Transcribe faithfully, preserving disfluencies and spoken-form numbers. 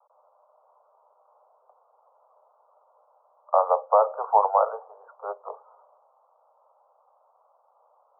a la par que formales y discretos.